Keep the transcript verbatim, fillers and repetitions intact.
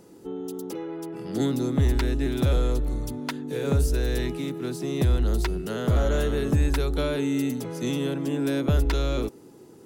O mundo me vê de louco, eu sei que pro senhor não sou nada. Várias vezes eu caí, o senhor me levantou.